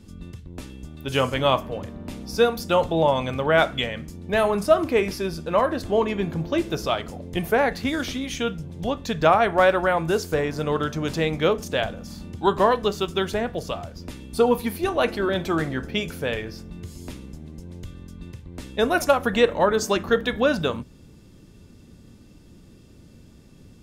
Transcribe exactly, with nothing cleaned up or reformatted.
The jumping off point. Simps don't belong in the rap game. Now, in some cases, an artist won't even complete the cycle. In fact, he or she should look to die right around this phase in order to attain GOAT status, regardless of their sample size. So if you feel like you're entering your peak phase, and let's not forget artists like Cryptic Wisdom,